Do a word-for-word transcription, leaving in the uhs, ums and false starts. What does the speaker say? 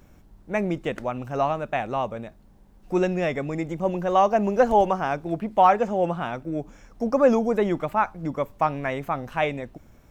แม่งมีเจ็ดวันมึงทะเลาะกันไปแปดรอบไปเนี่ยกูละเหนื่อยกับมึงจริงๆพอมึงทะเลาะกันมึงก็โทรมาหากูพี่ป๊อตก็โทรมาหากูกูก็ไม่รู้กูจะอยู่กับฝั่งอยู่กับฝั่งไหนฝั่งใครเนี่ย